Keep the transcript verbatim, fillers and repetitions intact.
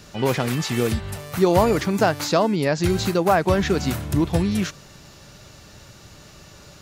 网络上引起热议。有网友称赞小米 S U 七的外观设计如同艺术。